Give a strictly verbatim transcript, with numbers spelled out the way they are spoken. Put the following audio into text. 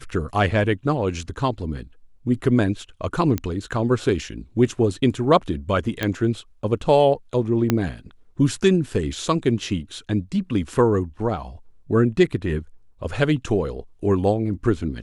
After I had acknowledged the compliment, we commenced a commonplace conversation, which was interrupted by the entrance of a tall, elderly man, whose thin face, sunken cheeks, and deeply furrowed brow were indicative of heavy toil or long imprisonment.